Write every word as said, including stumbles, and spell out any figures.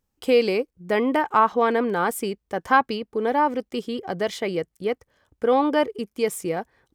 खेले दण्ड आह्वानं नासीत् तथापि पुनरावृत्तिः अदर्शयत् यत् प्रोङ्गर् इत्यस्य